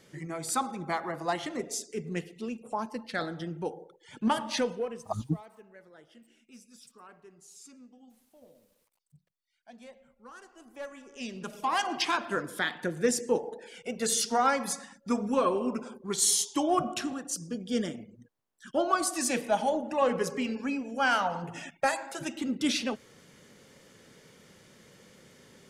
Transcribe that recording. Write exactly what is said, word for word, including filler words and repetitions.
who knows something about Revelation. It's admittedly quite a challenging book. Much of what is described in Revelation is described in symbol form. And yet, right at the very end, the final chapter, in fact, of this book, it describes the world restored to its beginning. Almost as if the whole globe has been rewound back to the condition of